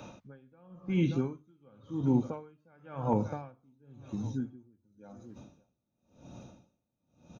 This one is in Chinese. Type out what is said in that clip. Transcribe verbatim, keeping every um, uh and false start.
每当地球自转速度稍微下降后，大地震形势就会增加。